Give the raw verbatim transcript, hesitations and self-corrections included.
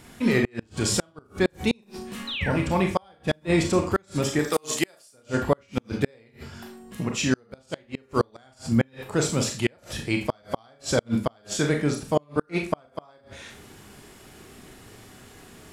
It is December fifteenth, twenty twenty-five, ten days till Christmas. Get those gifts. That's our question of the day. What's your best idea for a last-minute Christmas gift? eight five five, seven five, CIVIC is the phone number. eight five